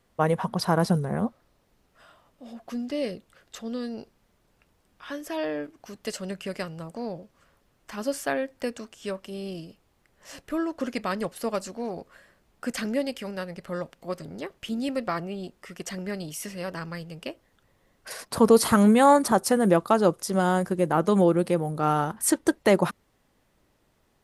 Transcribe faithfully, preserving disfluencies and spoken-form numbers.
많이 받고 잘하셨나요? 어, 근데 저는 한 살 그때 전혀 기억이 안 나고 다섯 살 때도 기억이 별로 그렇게 많이 없어가지고 그 장면이 기억나는 게 별로 없거든요. 비님은 많이 그게 장면이 있으세요? 남아있는 게? 저도 장면 자체는 몇 가지 없지만 그게 나도 모르게 뭔가 습득되고